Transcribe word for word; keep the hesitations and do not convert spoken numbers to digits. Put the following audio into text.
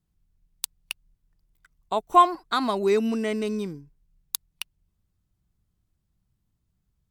Ɔkɔm ama woemuna n'enyim.